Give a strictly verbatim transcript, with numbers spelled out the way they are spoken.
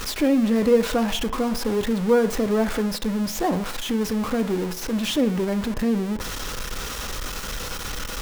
A strange idea flashed across her that his words had reference to himself. She was incredulous and ashamed of entertaining.